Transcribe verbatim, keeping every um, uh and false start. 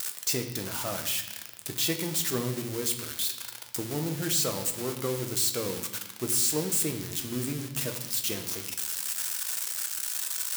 ticked in a hush. The chickens droned in whispers. The woman herself worked over the stove, with slow fingers moving the kettles gently.